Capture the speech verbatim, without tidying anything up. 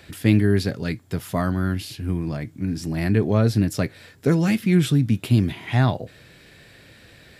fingers at like the farmers who like whose land it was, and it's like their life usually became hell.